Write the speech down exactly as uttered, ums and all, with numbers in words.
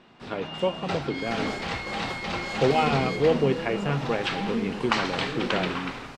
ไทยก็เข้ามาฝึกได้ เพราะว่าเพราะว่ามวยไทยสร้างแบรนด์ของตัวเองขึ้นมาแล้วคือการ